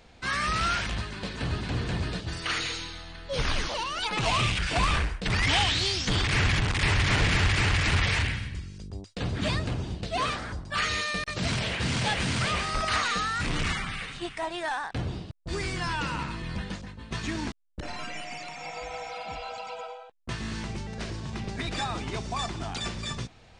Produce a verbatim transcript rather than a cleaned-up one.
光がPick out your partner.